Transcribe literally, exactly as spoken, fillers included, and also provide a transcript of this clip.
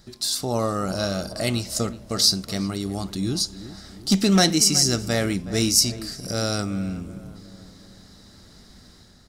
For uh, any third-person camera you want to use. Keep in mind this is a very basic um,